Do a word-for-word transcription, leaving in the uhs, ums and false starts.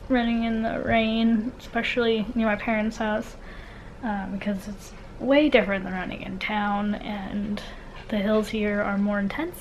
running in the rain, especially near my parents' house, um, because it's way different than running in town, and the hills here are more intense